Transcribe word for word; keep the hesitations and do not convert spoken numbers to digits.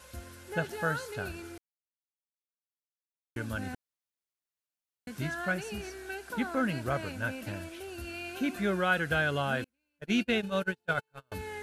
The first time. Your money. These prices? You're burning rubber, not cash. Keep your ride or die alive at ebay motors dot com.